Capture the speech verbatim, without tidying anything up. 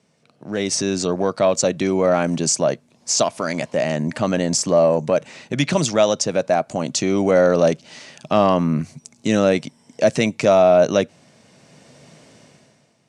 races or workouts I do where I'm just like suffering at the end, coming in slow, but it becomes relative at that point too, where like, um, you know, like I think, uh, like